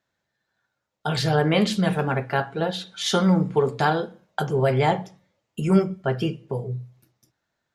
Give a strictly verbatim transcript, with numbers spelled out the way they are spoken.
Els elements més remarcables són un portal adovellat i un petit pou.